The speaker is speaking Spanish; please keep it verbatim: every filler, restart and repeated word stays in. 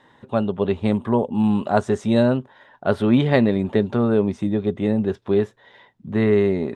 Cuando, por ejemplo, mm, asesinan a su hija en el intento de homicidio que tienen después de